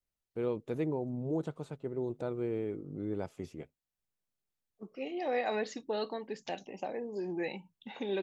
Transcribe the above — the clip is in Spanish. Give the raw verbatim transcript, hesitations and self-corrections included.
pero te tengo muchas cosas que preguntar de, de la física. Ok, a ver, a ver si puedo contestarte, ¿sabes? Desde lo